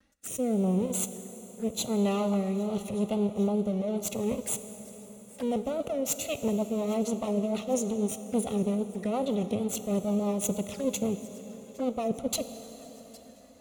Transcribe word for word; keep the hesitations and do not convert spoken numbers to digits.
ceremonies, which are now wearing off even among the lowest ranks, and the Berbers' treatment of wives by their husbands is either guarded against by the laws of the country or by particular